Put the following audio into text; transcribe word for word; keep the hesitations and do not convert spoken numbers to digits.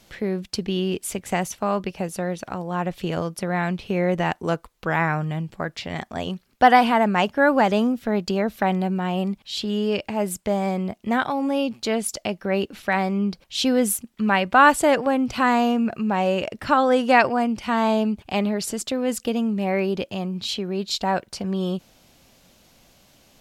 prove to be successful because there's a lot of fields around here that look brown, unfortunately. But I had a micro wedding for a dear friend of mine. She has been not only just a great friend, she was my boss at one time, my colleague at one time, and her sister was getting married and she reached out to me.